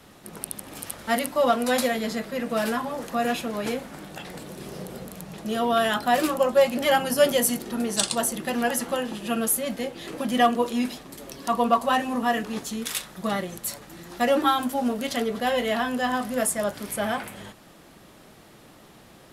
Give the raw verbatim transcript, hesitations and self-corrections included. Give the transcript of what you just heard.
ariko bamwe bagerageje kwirwanaho uko barashoboye niyo akari mu rwego interamwe izongeze zitumiza ku basirikare murabizi ko genocide kugira ngo ibi hagomba kuba harimo uruhare rw'iki rwa leta ariyo mpamvu mu bwicanyi bwabereye ahangaha bwibasiye abatutsi aha